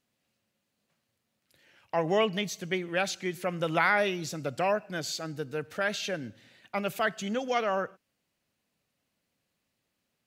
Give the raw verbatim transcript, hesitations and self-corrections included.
Our world needs to be rescued from the lies and the darkness and the depression. And in fact, you know what our